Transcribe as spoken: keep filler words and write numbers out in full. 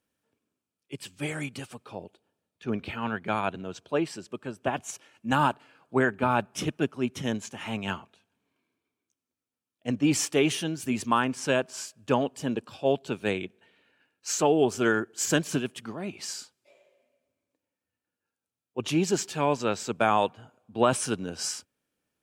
It's very difficult to encounter God in those places because that's not where God typically tends to hang out. And these stations, these mindsets, don't tend to cultivate souls that are sensitive to grace. Well, Jesus tells us about blessedness